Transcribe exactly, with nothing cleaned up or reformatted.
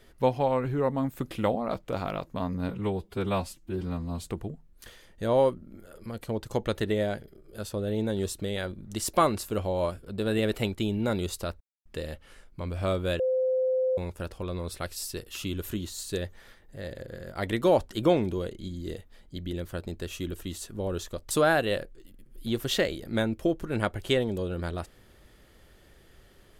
Vad har, hur har man förklarat det här att man låter lastbilarna stå på? Ja, man kan återkoppla till det jag sa där innan just med dispens för att ha, det var det vi tänkte innan just att eh, man behöver för att hålla någon slags kyl- och frys eh, aggregat igång då i, i bilen för att inte kyl- och frysvaror ska. Så är det i och för sig, men på, på den här parkeringen då de här last